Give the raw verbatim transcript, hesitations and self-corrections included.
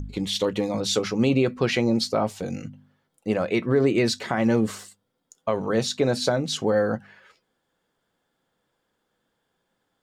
You can start doing all the social media pushing and stuff. And, you know, it really is kind of a risk in a sense where